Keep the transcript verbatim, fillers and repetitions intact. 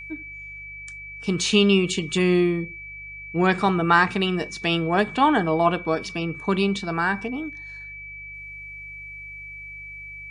continue to do work on the marketing that's being worked on, and a lot of work's been put into the marketing.